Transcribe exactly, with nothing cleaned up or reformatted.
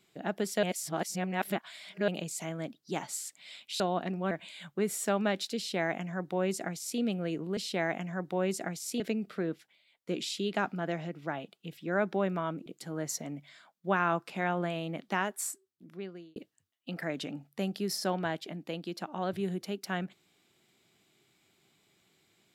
episode doing a silent yes. Soul and wonder with so much to share, and her boys are seemingly share, and her boys are living proof that she got motherhood right. If you're a boy mom to listen, wow, Caroline, that's really encouraging. Thank you so much, and thank you to all of you who take time